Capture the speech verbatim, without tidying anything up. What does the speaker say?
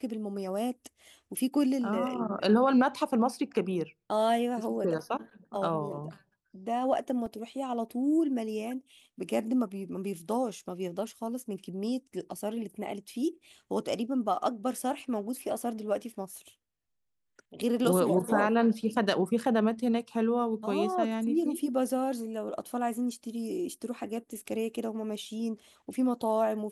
بالمومياوات وفيه كل ال ال آه، اللي هو المتحف المصري الكبير، أيوه اسمه هو كده ده، صح؟ آه هو ده. آه. ده وقت أمّا تروحيه على طول مليان، بجد ما بي ما بيفضاش، ما بيفضاش خالص من كمية الآثار اللي اتنقلت فيه، هو تقريبًا بقى أكبر صرح موجود فيه آثار دلوقتي في مصر، غير الأقصر و- وأسوان. وفعلا في خد... وفي خدمات هناك حلوة وكويسة اه يعني كتير، فيه. وفي بازارز لو الأطفال عايزين يشتري يشتروا حاجات تذكارية كده وهما ماشيين، وفي مطاعم